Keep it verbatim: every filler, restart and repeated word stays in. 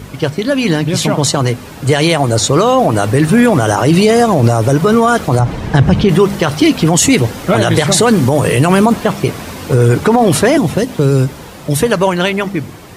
les quartiers de la ville hein, qui Bien sont sûr. concernés. Derrière, on a Solor, on a Bellevue, on a La Rivière, on a Val-Benoît, on a un paquet d'autres quartiers qui vont suivre. Ouais, on a Personne, bon, énormément de quartiers. Euh, comment on fait, en fait euh, On fait d'abord une réunion publique.